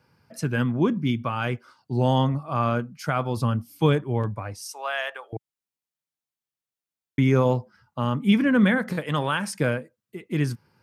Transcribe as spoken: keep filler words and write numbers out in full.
to them would be by long uh, travels on foot or by sled or wheel. Um, even in America, in Alaska, it, it is